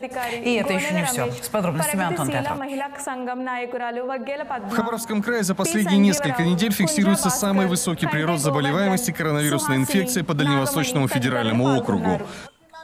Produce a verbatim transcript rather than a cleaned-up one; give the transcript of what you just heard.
И это еще не все. С подробностями Антон Театров. В Хабаровском крае за последние несколько недель фиксируется самый высокий прирост заболеваемости коронавирусной инфекцией по Дальневосточному федеральному округу.